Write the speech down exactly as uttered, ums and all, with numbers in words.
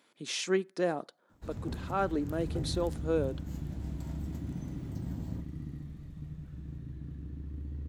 He shrieked out, but could hardly make himself heard.